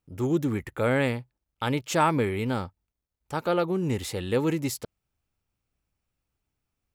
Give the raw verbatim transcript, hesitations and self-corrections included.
दूद विठकळ्ळें आनी च्या मेळ्ळी ना, ताका लागून निर्शेल्लेवरी दिसता.